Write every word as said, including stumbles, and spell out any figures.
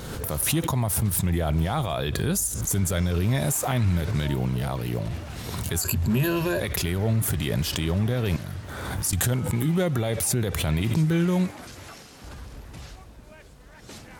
etwa vier Komma fünf Milliarden Jahre alt ist, sind seine Ringe erst hundert Millionen Jahre jung. Es gibt mehrere Erklärungen für die Entstehung der Ringe. Sie könnten Überbleibsel der Planetenbildung